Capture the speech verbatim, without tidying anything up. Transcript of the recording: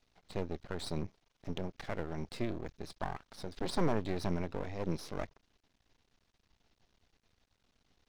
to the person and don't cut her in two with this box. So the first thing I'm going to do is I'm going to go ahead and select